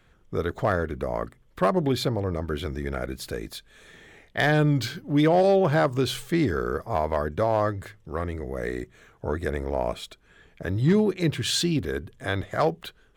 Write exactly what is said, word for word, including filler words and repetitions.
that acquired a dog, probably similar numbers in the United States. And we all have this fear of our dog running away or getting lost. And you interceded and helped